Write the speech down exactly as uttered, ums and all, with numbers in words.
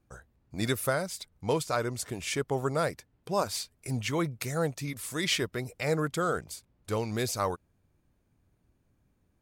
Need it fast? Most items can ship overnight. Plus, enjoy guaranteed free shipping and returns. Don't miss our